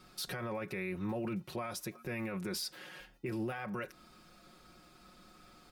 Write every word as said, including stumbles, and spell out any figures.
It's kind of like a molded plastic thing of this elaborate